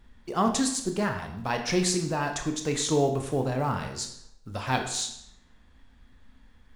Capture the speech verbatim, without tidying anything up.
The artists began by tracing that which they saw before their eyes, the house.